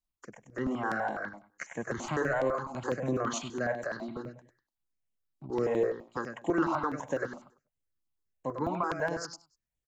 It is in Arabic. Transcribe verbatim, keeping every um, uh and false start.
كانت الدنيا كانت الفرقة واحدة فيها اتنين وعشرين لاعب تقريبا، وكانت كل حاجة مختلفة. فجم بعدها